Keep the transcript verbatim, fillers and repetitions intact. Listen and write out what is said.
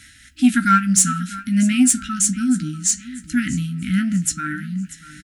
He forgot himself in the maze of possibilities, threatening and inspiring.